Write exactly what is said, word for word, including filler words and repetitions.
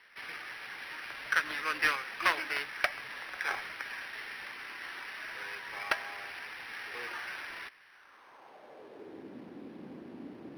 看你乱掉，靠背，看。